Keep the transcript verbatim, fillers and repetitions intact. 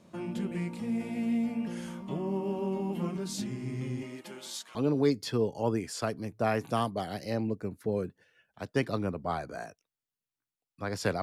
To be king over the sea to sky. I'm gonna wait till all the excitement dies down, but I am looking forward. I think I'm gonna buy that. Like I said,